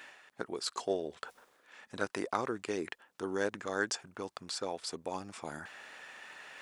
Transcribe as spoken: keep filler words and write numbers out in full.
It was cold, and at the outer gate the Red Guards had built themselves a bonfire.